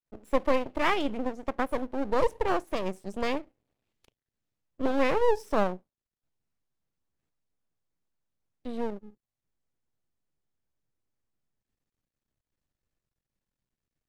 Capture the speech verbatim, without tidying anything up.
você foi traído, então você está passando por dois processos, né? Não é um só. Juro.